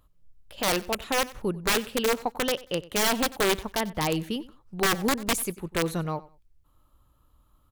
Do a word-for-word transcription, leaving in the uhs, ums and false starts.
খেলপথাৰত ফুটবল খেলুৱৈসকলে একেৰাহে কৰি থকা ডাইভিং বহুত বেছি পুতৌজনক।